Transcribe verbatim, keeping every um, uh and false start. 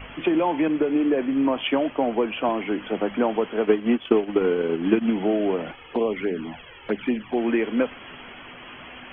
C'est là, on vient de donner l'avis de motion qu'on va le changer. Ça fait que là, on va travailler sur le, le nouveau euh, projet. Là. Fait que c'est pour les remettre